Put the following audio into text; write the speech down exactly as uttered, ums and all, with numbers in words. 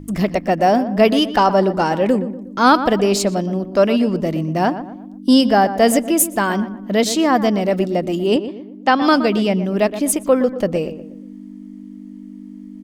ಘಟಕದ ಗಡಿ ಕಾವಲುಗಾರರು ಆ ಪ್ರದೇಶವನ್ನು ತೊರೆಯುವುದರಿಂದ ಈಗ ತಜಕಿಸ್ತಾನ್ ರಶಿಯಾದ ನೆರವಿಲ್ಲದೆಯೇ ತಮ್ಮ ಗಡಿಯನ್ನು ರಕ್ಷಿಸಿಕೊಳ್ಳುತ್ತದೆ.